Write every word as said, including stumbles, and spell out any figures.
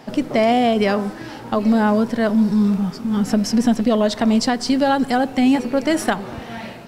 Bactéria, alguma outra um, uma substância biologicamente ativa, ela, ela tem essa proteção.